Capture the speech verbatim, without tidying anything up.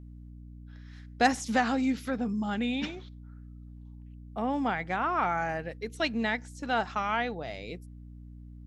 Best value for the money. Oh my God. It's like next to the highway. It's